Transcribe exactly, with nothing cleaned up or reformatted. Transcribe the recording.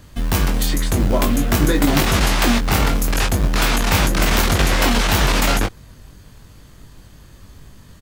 sixty-one, maybe.